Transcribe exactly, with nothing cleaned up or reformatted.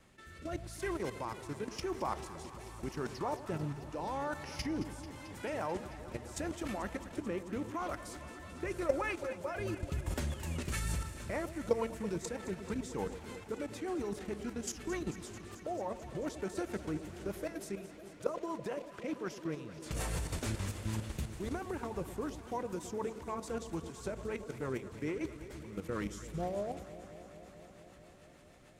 like cereal boxes and shoe boxes, which are dropped down dark chutes, baled, and sent to market to make new products. Take it away, good buddy! After going through the second pre-sort, the materials head to the screens, or, more specifically, the fancy double-deck paper screens. Remember how the first part of the sorting process was to separate the very big from the very small?